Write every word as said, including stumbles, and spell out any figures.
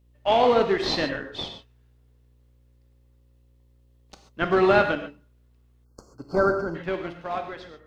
all other sinners. Number eleven, the character in Pilgrim's Progress.